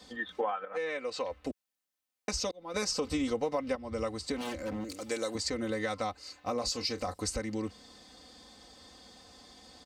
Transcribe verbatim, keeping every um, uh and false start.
di squadra. Eh, lo so, pu- Adesso come adesso ti dico, poi parliamo della questione, ehm, della questione legata alla società, questa rivoluzione.